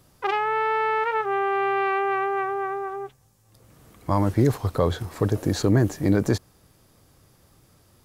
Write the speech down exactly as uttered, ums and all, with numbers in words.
Waarom heb je hiervoor gekozen, voor dit instrument? En het is